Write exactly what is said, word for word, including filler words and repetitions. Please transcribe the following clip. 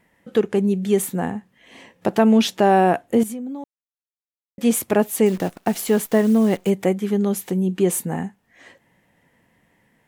только небесное, потому что земное десять процентов, а все остальное это девяносто процентов небесное.